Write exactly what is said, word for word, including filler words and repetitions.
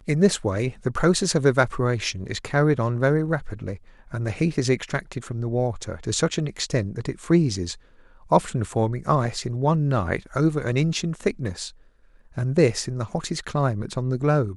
In this way, the process of evaporation is carried on very rapidly, and the heat is extracted from the water to such an extent that it freezes, often forming ice in one night over an inch in thickness, and this in the hottest climates on the globe.